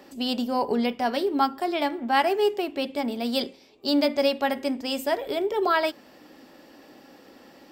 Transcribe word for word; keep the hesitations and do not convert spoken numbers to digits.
video உள்ளிட்டவை மக்களிடம் வரவேற்பை பெற்ற நிலையில் இந்த திரைப்படத்தின் டீசர் இன்று மாலை